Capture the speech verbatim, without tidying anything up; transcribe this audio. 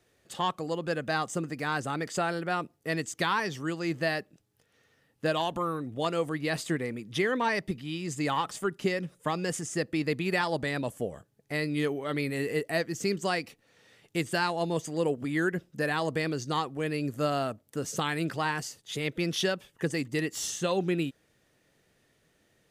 talk a little bit about some of the guys I'm excited about, and it's guys really that that Auburn won over yesterday. I mean, Jeremiah Pegues, the Oxford kid from Mississippi, they beat Alabama for. And, you know, I mean, it, it, it seems like it's now almost a little weird that Alabama's not winning the the signing class championship because they did it so many